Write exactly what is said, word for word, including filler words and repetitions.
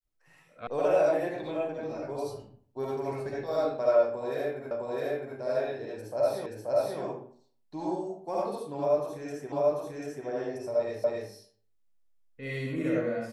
Ahora habría que tomar en cuenta una cosa, pues con respecto al, para poder, para poder rentar el, el espacio, el espacio, ¿tú cuántos novatos crees que, novatos crees que vayan esta vez? Eh, mira, verás.